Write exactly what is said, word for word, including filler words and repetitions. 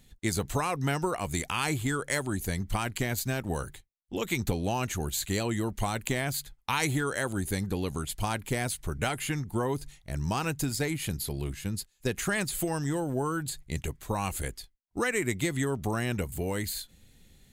is a proud member of the I Hear Everything Podcast Network. Looking to launch or scale your podcast? I Hear Everything delivers podcast production, growth, and monetization solutions that transform your words into profit. Ready to give your brand a voice?